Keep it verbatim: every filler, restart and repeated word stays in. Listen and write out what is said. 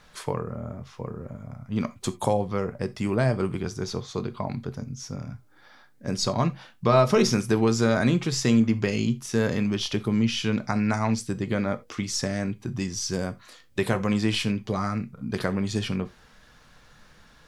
for uh, for uh, you know, to cover at E U level, because there's also the competence uh, and so on. But for instance, there was uh, an interesting debate uh, in which the Commission announced that they're gonna present this uh, decarbonization plan, decarbonization of